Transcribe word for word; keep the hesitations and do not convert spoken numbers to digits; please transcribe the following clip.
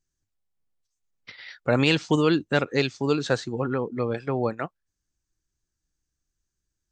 Para mí el fútbol, el fútbol, o sea, si vos lo, lo ves lo bueno,